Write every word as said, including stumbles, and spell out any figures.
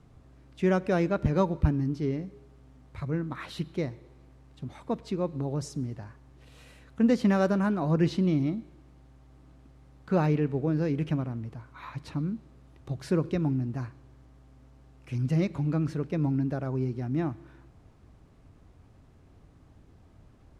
주일학교 아이가 배가 고팠는지 밥을 맛있게 좀 허겁지겁 먹었습니다. 그런데 지나가던 한 어르신이 그 아이를 보고서 이렇게 말합니다. 아, 참 복스럽게 먹는다. 굉장히 건강스럽게 먹는다라고 얘기하며